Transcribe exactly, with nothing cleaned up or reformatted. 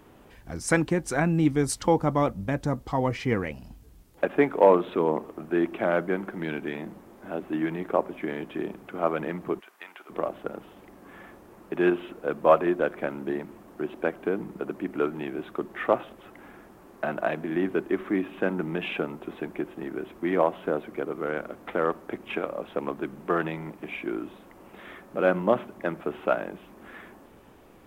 As Saint Kitts and Nevis talk about better power sharing. I think also the Caribbean community has the unique opportunity to have an input into the process. It is a body that can be respected, that the people of Nevis could trust, and I believe that if we send a mission to Saint Kitts Nevis, we ourselves will get a very a clearer picture of some of the burning issues. But I must emphasize